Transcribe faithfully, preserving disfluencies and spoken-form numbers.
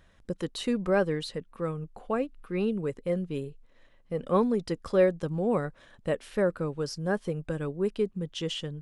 But the two brothers had grown quite green with envy, and only declared the more that Ferko was nothing but a wicked magician,